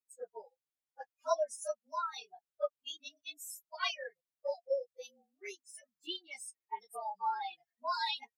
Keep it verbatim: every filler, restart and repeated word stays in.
triple. The colors sublime, the painting inspired. The whole thing reeks of genius, and it's all mine, mine,